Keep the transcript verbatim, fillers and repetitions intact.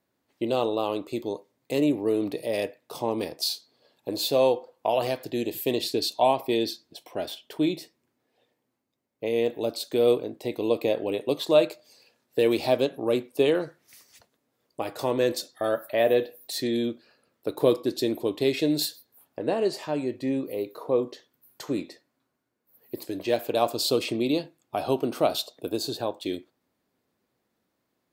You're not allowing people any room to add comments. And so all I have to do to finish this off is, is press tweet. And let's go and take a look at what it looks like. There we have it right there. My comments are added to the quote that's in quotations. And that is how you do a quote tweet. It's been Jeff at Alpha Social Media. I hope and trust that this has helped you.